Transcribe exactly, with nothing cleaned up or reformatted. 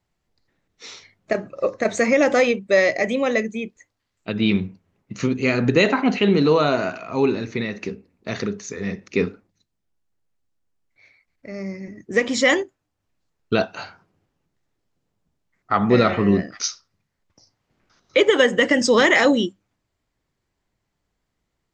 طب طب سهلة، طيب آه، قديم ولا جديد؟ قديم. في يعني بداية أحمد حلمي، اللي هو أول الألفينات كده، آخر التسعينات كده. آه، زكي شان. لا. عبود على آه، الحدود. ايه ده؟ بس ده كان صغير قوي.